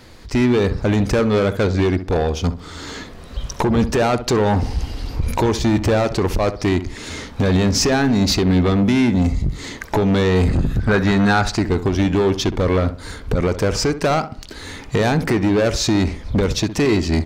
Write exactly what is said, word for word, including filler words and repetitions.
all'interno della casa di riposo, come il teatro, corsi di teatro fatti dagli anziani insieme ai bambini, come la ginnastica così dolce per la, per la terza età, e anche diversi bercetesi